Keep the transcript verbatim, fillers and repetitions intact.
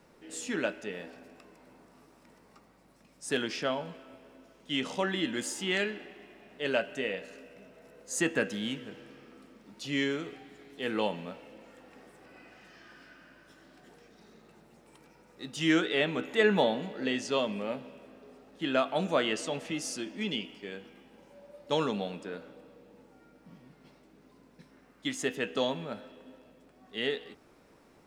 sur la terre. C'est le chant qui relie le ciel et la terre, c'est-à-dire Dieu et l'homme. Dieu aime tellement les hommes qu'il a envoyé son Fils unique dans le monde, qu'il s'est fait homme et